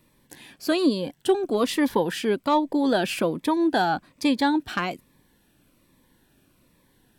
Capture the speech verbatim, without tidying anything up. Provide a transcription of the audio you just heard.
所以中国是否是高估了手中的这张牌？